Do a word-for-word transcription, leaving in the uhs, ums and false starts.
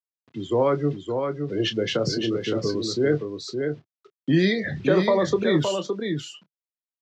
episódio, episódio, a gente deixar assim para você, você. E quero, e falar, sobre quero falar sobre isso.